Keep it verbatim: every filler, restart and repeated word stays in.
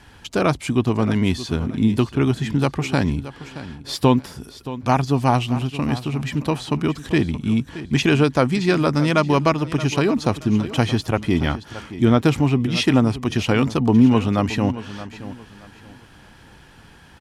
teraz przygotowane miejsce i do którego jesteśmy zaproszeni. Stąd bardzo ważną rzeczą jest to, żebyśmy to w sobie odkryli. I myślę, że ta wizja dla Daniela była bardzo pocieszająca w tym czasie strapienia. I ona też może być dzisiaj dla nas pocieszająca, bo mimo, że nam się